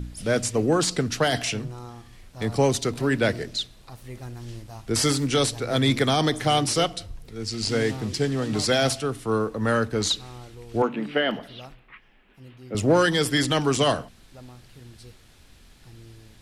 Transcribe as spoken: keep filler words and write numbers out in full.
That's the worst contraction in close to three decades. This isn't just an economic concept. This is a continuing disaster for America's working families. As worrying as these numbers are,